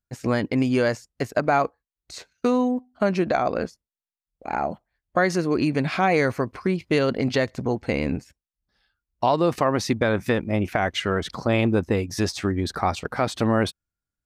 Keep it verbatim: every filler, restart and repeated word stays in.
insulin in the U S is about two hundred dollars. Wow. Prices were even higher for pre-filled injectable pens. Although pharmacy benefit manufacturers claim that they exist to reduce costs for customers,